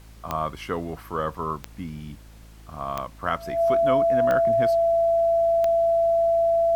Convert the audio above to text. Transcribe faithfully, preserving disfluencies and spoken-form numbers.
Uh, the show will forever be uh, perhaps a footnote in American history.